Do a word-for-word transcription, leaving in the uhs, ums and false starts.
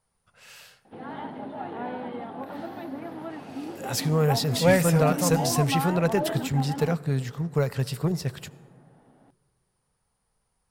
Excuse-moi, ça me chiffonne ouais, dans, ça, ça me chiffonne dans la tête parce que tu me disais tout à l'heure que du coup, quoi, la Creative Commons, c'est-à-dire que tu